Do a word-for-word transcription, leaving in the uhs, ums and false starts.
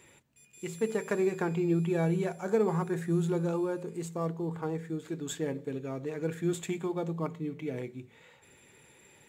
इस पे चेक करेंगे कंटिन्यूटी आ रही है। अगर वहाँ पे फ्यूज़ लगा हुआ है तो इस तार को उठाएं, फ्यूज़ के दूसरे एंड पे लगा दें। अगर फ्यूज़ ठीक होगा तो कंटिन्यूटी आएगी।